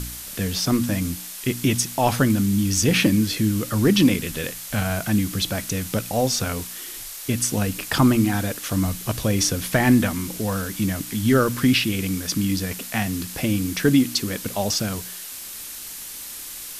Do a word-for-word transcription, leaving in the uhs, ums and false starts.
there's something, it, it's offering the musicians who originated it uh, a new perspective, but also it's like coming at it from a, a place of fandom, or, you know, you're appreciating this music and paying tribute to it, but also